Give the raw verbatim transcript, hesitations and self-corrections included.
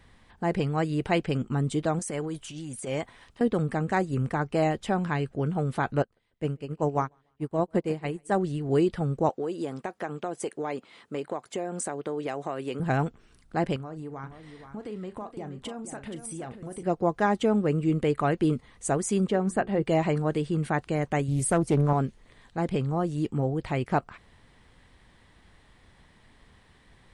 黎皮埃爾批評民主黨社會主義者推動更加嚴格嘅槍械管控法律，並警告話，如果佢哋喺州議會同國會贏得更多席位，美國將受到有害影響。黎皮埃爾話：我哋美國人將失去自由，我哋嘅國家將永遠被改變。首先將失去嘅係我哋憲法嘅第二修正案。黎皮埃爾冇提及